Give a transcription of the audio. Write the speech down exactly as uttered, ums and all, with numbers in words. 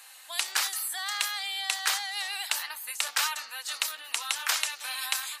One desire, fantasy so bad that you wouldn't wanna read about.